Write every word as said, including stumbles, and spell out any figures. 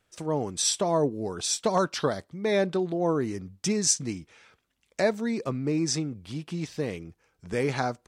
Thrones, Star Wars, Star Trek, Mandalorian, Disney, every amazing geeky thing they have